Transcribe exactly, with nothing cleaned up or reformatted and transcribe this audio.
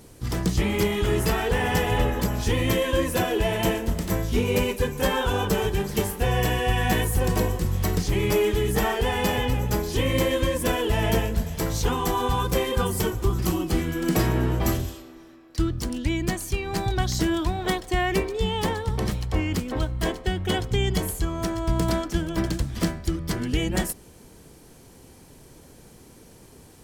Jérusalem, Jérusalem, quitte ta robe de tristesse. Jérusalem, Jérusalem, chante et danse pour ton Dieu. Toutes les nations marcheront vers ta lumière, et les rois à ta clarté naissante. Toutes les nations